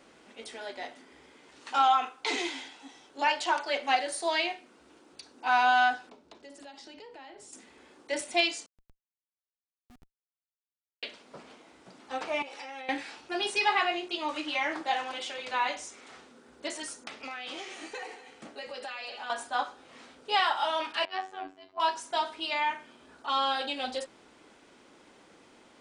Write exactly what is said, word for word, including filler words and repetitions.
It's really good. Um, light chocolate Vitasoy. Uh, this is actually good, guys. This tastes. Okay, and let me see if I have anything over here that I want to show you guys. This is my liquid diet uh, stuff. Yeah, um, I got some Ziploc stuff here. Uh, you know, just